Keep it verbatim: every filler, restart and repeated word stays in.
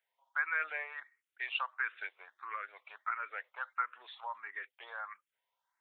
A en el á és a pé cé dé tulajdonképpen ezek ketten, plusz van még egy té em